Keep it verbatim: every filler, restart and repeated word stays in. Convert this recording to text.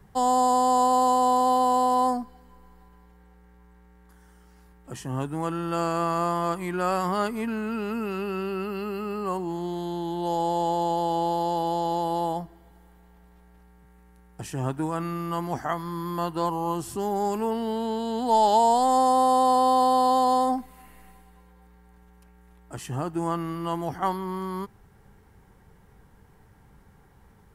أشهد أن لا إله إلا الله أشهد أن محمدًا رسول الله أشهد أن محمد